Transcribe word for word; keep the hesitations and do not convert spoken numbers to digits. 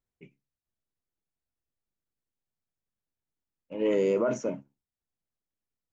Eh, Barça.